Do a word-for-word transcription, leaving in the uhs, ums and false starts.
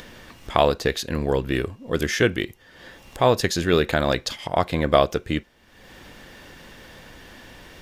politics and worldview, or there should be. Politics is really kind of like talking about the people.